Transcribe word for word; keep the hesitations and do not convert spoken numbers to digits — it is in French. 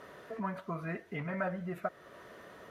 Exposé, et même avis défavorable.